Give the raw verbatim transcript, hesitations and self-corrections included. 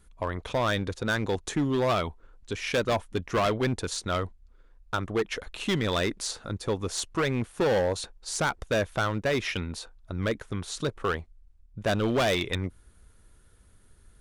are inclined at an angle too low to shed off the dry winter snow, and which accumulates until the spring thaws sap their foundations and make them slippery, then away in